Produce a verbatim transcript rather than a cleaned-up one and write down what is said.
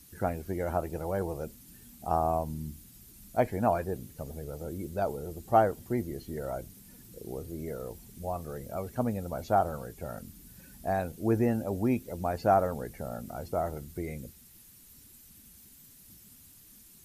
trying to figure out how to get away with it. Um, actually, no, I didn't come to think about that. That was the prior, previous year. I, it was a year of wandering. I was coming into my Saturn return, and within a week of my Saturn return, I started being